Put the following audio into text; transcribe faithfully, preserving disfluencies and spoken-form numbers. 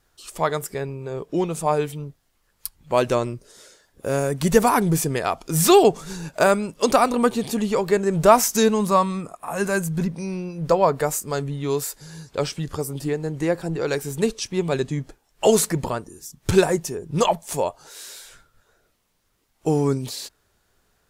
Ich fahre ganz gern äh, ohne Fahrhilfen, weil dann äh, geht der Wagen ein bisschen mehr ab. So, ähm, unter anderem möchte ich natürlich auch gerne dem Dustin, unserem allseits beliebten Dauergast in meinen Videos, das Spiel präsentieren, denn der kann die Early Access nicht spielen, weil der Typ ausgebrannt ist, pleite, ein Opfer. Und